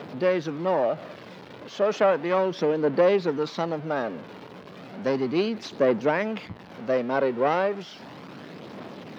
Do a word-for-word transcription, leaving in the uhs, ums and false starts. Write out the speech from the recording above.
days of Noah, so shall it be also in the days of the Son of Man. They did eat, they drank, they married wives,